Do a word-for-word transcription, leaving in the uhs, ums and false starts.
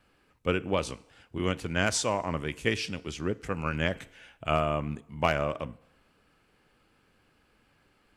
But it wasn't. We went to Nassau on a vacation. It was ripped from her neck um, by a, a